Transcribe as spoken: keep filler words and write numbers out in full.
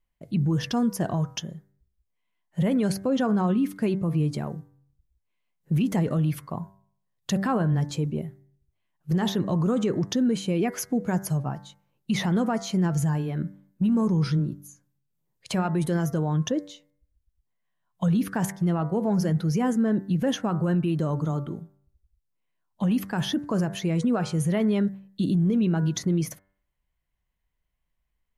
i błyszczące oczy. Renio spojrzał na Oliwkę i powiedział: Witaj, Oliwko. Czekałem na ciebie. W naszym ogrodzie uczymy się, jak współpracować i szanować się nawzajem, mimo różnic. Chciałabyś do nas dołączyć? Oliwka skinęła głową z entuzjazmem i weszła głębiej do ogrodu. Oliwka szybko zaprzyjaźniła się z Reniem i innymi magicznymi stworzeniami.